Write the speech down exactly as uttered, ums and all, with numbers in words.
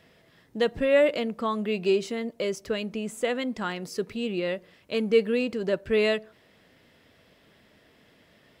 The prayer in congregation is twenty-seven times superior in degree to the prayer